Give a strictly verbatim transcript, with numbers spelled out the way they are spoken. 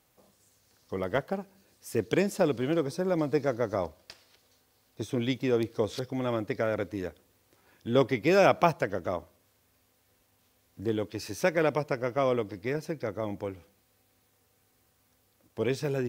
con la cáscara, se prensa, lo primero que sale es la manteca de cacao. Es un líquido viscoso, es como una manteca derretida. Lo que queda es la pasta de cacao. De lo que se saca la pasta de cacao, lo que queda es el cacao en polvo. Por eso es la